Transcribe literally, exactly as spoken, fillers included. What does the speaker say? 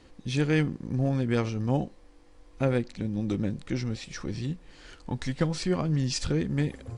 gérer mon hébergement avec le nom de domaine que je me suis choisi en cliquant sur administrer, mais